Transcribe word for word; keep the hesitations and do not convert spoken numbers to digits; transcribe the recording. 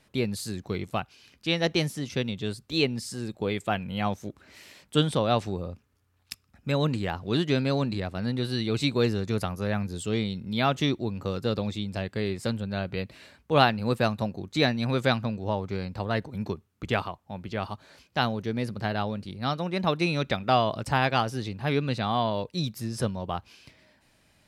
电视规范。今天在电视圈，你就是电视规范，你要符遵守要符合，没有问题啊，我是觉得没有问题啊，反正就是游戏规则就长这样子，所以你要去吻合这个东西，你才可以生存在那边，不然你会非常痛苦。既然你会非常痛苦的话，我觉得你淘汰滚一滚比较好哦，比较好。但我觉得没什么太大问题。然后中间陶晶莹有讲到呃蔡阿嘎的事情，他原本想要抑制什么吧？